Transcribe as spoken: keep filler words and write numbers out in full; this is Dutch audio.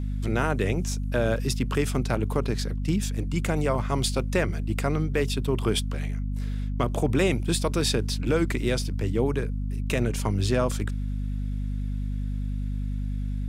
nadenkt, uh, is die prefrontale cortex actief en die kan jouw hamster temmen. Die kan hem een beetje tot rust brengen. Maar het probleem, dus dat is het leuke eerste periode. Ik ken het van mezelf. Ik